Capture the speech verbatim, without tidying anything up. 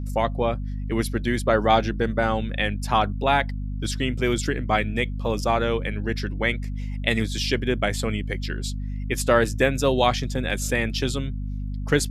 Farquhar. It was produced by Roger Birnbaum and Todd Black. The screenplay was written by Nick Palazzolo and Richard Wenk, and it was distributed by Sony Pictures. It stars Denzel Washington as Sam Chisholm, Chris